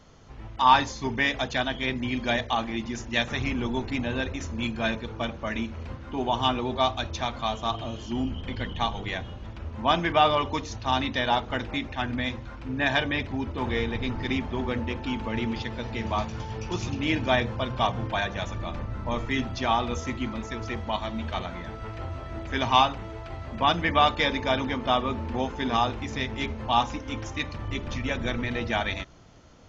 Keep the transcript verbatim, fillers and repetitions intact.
आज सुबह अचानक एक नील गाय आ गई, जिस जैसे ही लोगों की नजर इस नील गाय के पर पड़ी तो वहां लोगों का अच्छा खासा हजूम इकट्ठा हो गया। वन विभाग और कुछ स्थानीय तैराक कड़कती ठंड में नहर में कूद तो गए, लेकिन करीब दो घंटे की बड़ी मुशक्कत के बाद उस नील गाय पर काबू पाया जा सका और फिर जाल रस्सी की मदद से उसे बाहर निकाला गया। फिलहाल वन विभाग के अधिकारियों के मुताबिक वो फिलहाल इसे एक पास ही स्थित एक चिड़ियाघर में ले जा रहे हैं।